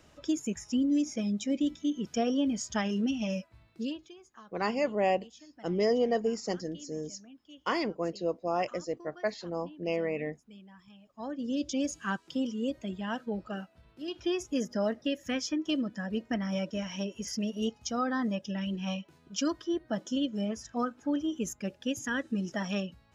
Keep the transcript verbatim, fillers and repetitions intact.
कि सोलहवीं सेंचुरी की इटालियन स्टाइल में है। When I have read a million of these sentences, I am going to apply as a professional narrator. और ये ड्रेस आपके लिए तैयार होगा। ये ड्रेस इस दौर के फैशन के मुताबिक बनाया गया है। इसमें एक चौड़ा नेकलाइन है जो कि पतली वेस्ट और फूली स्कर्ट के साथ मिलता है।